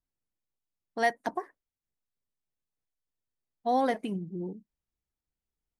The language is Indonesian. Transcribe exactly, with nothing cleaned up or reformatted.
Let apa? Oh, letting go.